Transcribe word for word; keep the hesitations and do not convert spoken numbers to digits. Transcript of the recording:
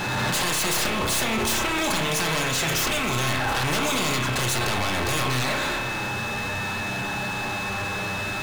사실 삼층 철로 감사관실 출입문에 안내문이 붙어 있었다고 하는데요. 네.